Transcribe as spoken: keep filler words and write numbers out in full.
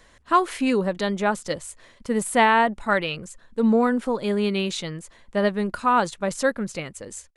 How few have done justice to the sad partings, the mournful alienations that have been caused by circumstances.